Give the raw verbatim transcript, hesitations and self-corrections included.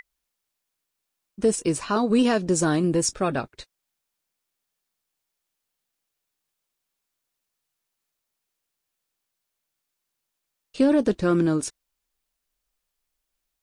This is how we have designed this product. Here are the terminals.